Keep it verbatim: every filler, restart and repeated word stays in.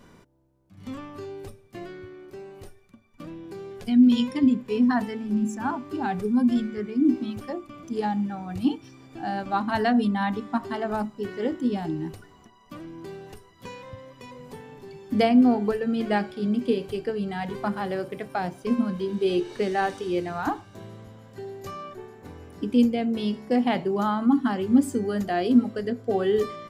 දැන් මේක ලිපේ හදන නිසා අපි අඩුම ගින්දරෙන් මේක තියන්න ඕනේ. වහලා විනාඩි පහළොවක් විතර තියන්න. දැන් ඕගොල්ලෝ මේ දකින්නේ කේක් එක විනාඩි පහළොවකට පස්සේ හොඳින් බේක් වෙලා තියෙනවා. ඉතින් දැන් මේක හැදුවාම හරිම සුවඳයි. මොකද පොල්